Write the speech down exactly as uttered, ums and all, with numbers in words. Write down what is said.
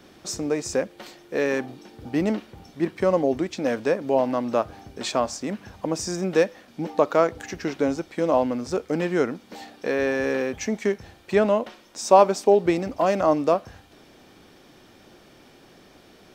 Aslında ise e, benim bir piyanom olduğu için evde bu anlamda şanslıyım. Ama sizin de mutlaka küçük çocuklarınızı piyano almanızı öneriyorum. E, çünkü piyano sağ ve sol beynin aynı anda